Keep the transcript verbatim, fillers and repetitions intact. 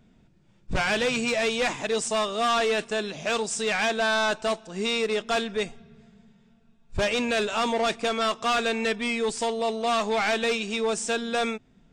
فعليه أن يحرص غاية الحرص على تطهير قلبه، فإن الأمر كما قال النبي صلى الله عليه وسلم: